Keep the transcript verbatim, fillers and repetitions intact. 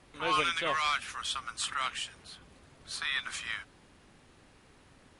Come on in the garage for some instructions. See you in a few.